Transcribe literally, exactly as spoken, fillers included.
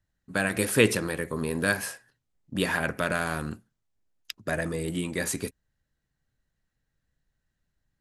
¿Para qué fecha me recomiendas viajar para, para Medellín? Que así que